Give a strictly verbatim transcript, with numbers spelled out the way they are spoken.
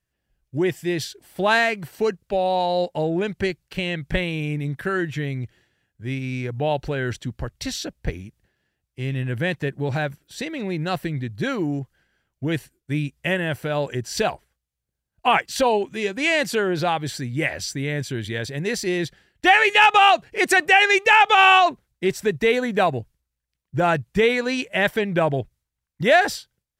with this flag football Olympic campaign encouraging the ball players to participate in an event that will have seemingly nothing to do with the N F L itself. All right, so the the answer is obviously yes. The answer is yes. And this is Daily Double! It's a Daily Double! It's the Daily Double. The Daily effing Double. Yes,